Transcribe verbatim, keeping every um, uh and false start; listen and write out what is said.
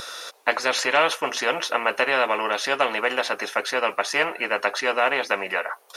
Exercirà les funcions en matèria de valoració del nivell de satisfacció del pacient i detecció d'àrees de millora.